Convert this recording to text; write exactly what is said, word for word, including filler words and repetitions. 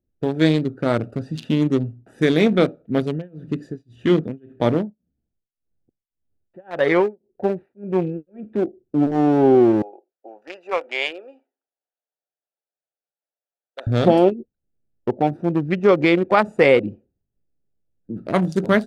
Tô vendo, cara, tô assistindo. Você lembra mais ou menos o que que você assistiu? Onde é que parou? Cara, eu confundo muito o, o videogame Aham. com. Eu confundo o videogame com a série. Ah, você conhece